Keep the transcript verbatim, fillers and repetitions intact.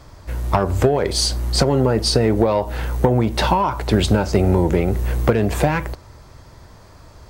Our voice. Someone might say, well, when we talk, there's nothing moving, but in fact,